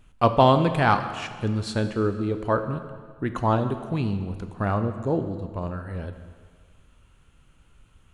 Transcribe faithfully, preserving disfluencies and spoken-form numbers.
Upon the couch in the center of the apartment reclined a queen with a crown of gold upon her head.